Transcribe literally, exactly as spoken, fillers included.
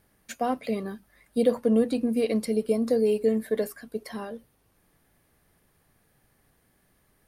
Sparpläne, jedoch benötigen wir intelligente Regeln für das Kapital.